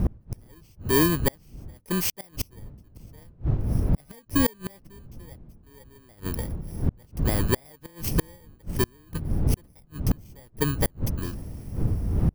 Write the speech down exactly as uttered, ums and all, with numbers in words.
is the circumstances a hopeful method to remember that wherever the food should have to circumvent me.